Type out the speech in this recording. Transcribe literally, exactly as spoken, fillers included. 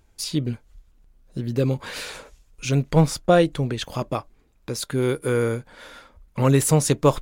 Possible, évidemment. Je ne pense pas y tomber, je crois pas. Parce que euh, en laissant ces portes